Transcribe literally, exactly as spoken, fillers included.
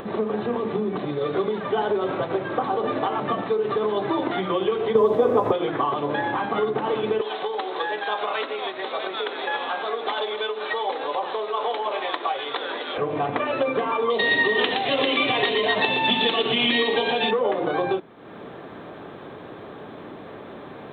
Facciamo tutti, il commissario al sacrestato, alla stazione c'erano tutti con gli occhi rossi e il cappello in mano, a salutare il Berlusconi, senza pretese, senza pretese, a salutare il Berlusconi, portò l'amore nel paese. Era un cappello giallo, con una scritta nera, diceva Dio, bocca di rosa,